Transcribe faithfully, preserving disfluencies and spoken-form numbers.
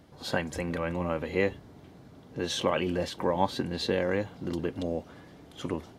Same thing going on over here. There's slightly less grass in this area, a little bit more sort of